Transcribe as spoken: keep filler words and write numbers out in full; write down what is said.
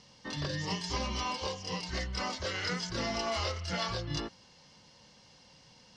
Son solo dos gotitas de escarcha.